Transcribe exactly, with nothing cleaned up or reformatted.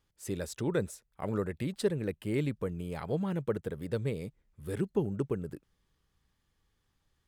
சில ஸ்டூடண்ட்ஸ் அவங்களோட டீச்சருங்கள கேலி பண்ணி அவமானப்படுத்துற விதமே வெறுப்ப உண்டு பண்ணுது.